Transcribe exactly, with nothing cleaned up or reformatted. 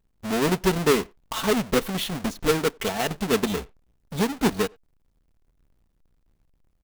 മോണിറ്ററിന്റെ high definition ഡിസ്പ്ലേയുടെ clarity കണ്ടില്ലേ? എന്തില്ല.